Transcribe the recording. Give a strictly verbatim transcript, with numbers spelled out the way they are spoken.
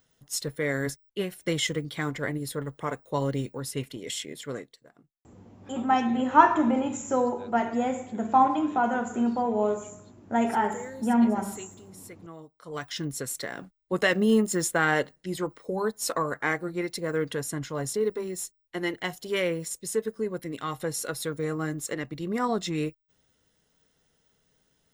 affairs if they should encounter any sort of product quality or safety issues related to them. It might be hard to believe so, but yes, the founding father of Singapore was like us, young ones. A safety signal collection system. What that means is that these reports are aggregated together into a centralized database, and then F D A, specifically within the Office of Surveillance and Epidemiology,